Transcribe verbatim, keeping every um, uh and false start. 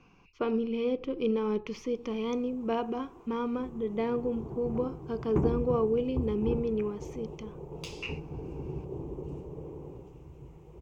Familia yetu ina watu sita, yaani baba, mama, dadangu mkubwa, kaka zangu wawili na mimi ni wa sita.